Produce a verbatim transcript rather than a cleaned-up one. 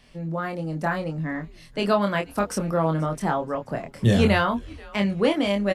and whining and dining her. They go and like fuck some girl in a motel real quick, yeah. you know? And women,